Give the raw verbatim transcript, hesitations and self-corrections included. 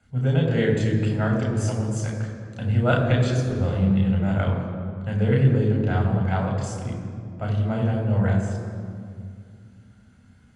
Within a day or two King Arthur was somewhat sick, and he let pitch his pavilion in a meadow, and there he laid him down on a pallet to sleep, but he might have no rest.